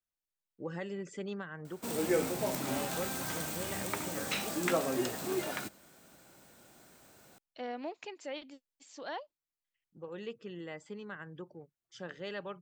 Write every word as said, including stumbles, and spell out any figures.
وهل السينما عندكم آه، برضو شغالة قوي زي عندنا؟ آه، ممكن تعيدي السؤال؟ بقولك السينما عندكم شغالة برضو